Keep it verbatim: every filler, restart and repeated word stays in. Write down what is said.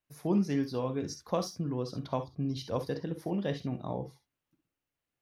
Telefonseelsorge ist kostenlos und taucht nicht auf der Telefonrechnung auf.